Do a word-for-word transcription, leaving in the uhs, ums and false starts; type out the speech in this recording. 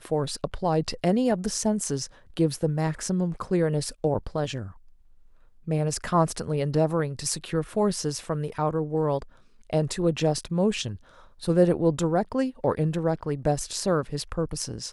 force applied to any of the senses gives the maximum clearness or pleasure. Man is constantly endeavoring to secure forces from the outer world and to adjust motion so that it will directly or indirectly best serve his purposes.